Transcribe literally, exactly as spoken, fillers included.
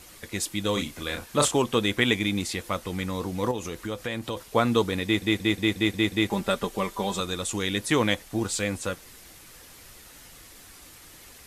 che sfidò Hitler. L'ascolto dei pellegrini si è fatto meno rumoroso e più attento quando Benedetto ha contato qualcosa della sua elezione, pur senza